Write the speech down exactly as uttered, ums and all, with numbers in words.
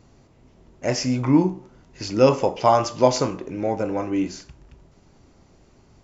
as he grew his love for plants blossomed in more than one ways